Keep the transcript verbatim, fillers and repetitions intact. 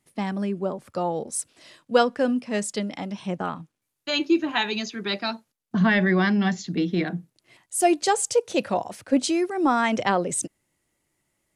family wealth goals. Welcome, Kirsten and Heather. Thank you for having us, Rebecca. Hi, everyone. Nice to be here. So just to kick off, could you remind our listeners